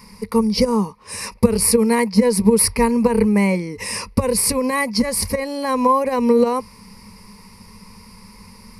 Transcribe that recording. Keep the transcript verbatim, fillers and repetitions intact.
com jo, personatges buscant vermell, personatges fent l'amor amb l'home